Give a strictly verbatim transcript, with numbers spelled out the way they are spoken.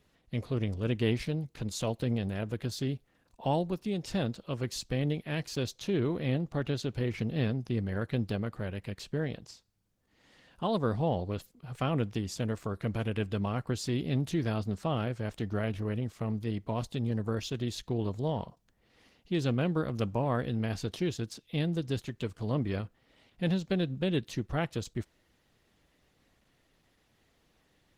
including litigation, consulting, and advocacy, all with the intent of expanding access to and participation in the American democratic experience. Oliver Hall was, founded the Center for Competitive Democracy in two thousand five after graduating from the Boston University School of Law. He is a member of the bar in Massachusetts and the District of Columbia, and has been admitted to practice before